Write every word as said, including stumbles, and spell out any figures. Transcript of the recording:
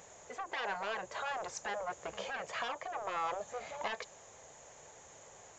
Isn't that a lot of time to spend with the kids? How can a mom act